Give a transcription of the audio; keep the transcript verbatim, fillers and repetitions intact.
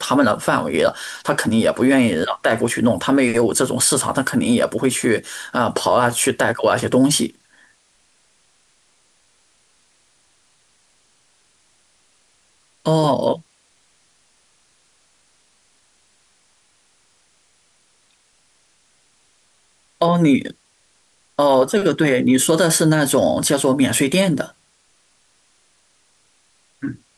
他们的范围了，他肯定也不愿意让代购去弄，他们也有这种市场，他肯定也不会去啊、呃跑啊去代购啊一些东西。哦哦，你哦，这个对你说的是那种叫做免税店的。